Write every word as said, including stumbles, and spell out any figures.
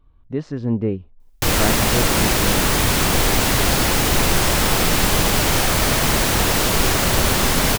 This is N D.